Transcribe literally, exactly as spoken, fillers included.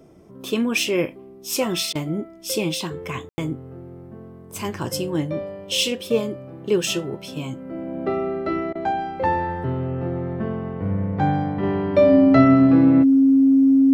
题目是向神献上感恩，参考经文诗篇六十五篇。